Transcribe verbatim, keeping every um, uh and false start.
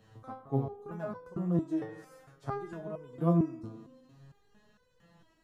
같고, 그러면 앞으로는 이제 장기적으로 이런